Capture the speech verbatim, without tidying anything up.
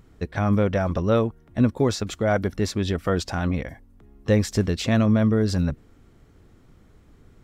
the combo down below, and of course subscribe if this was your first time here. Thanks to the channel members and the